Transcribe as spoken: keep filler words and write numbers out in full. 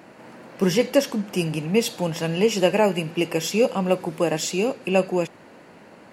Projectes que obtinguin més punts en l'eix de grau d'implicació amb la cooperació i la cohesió.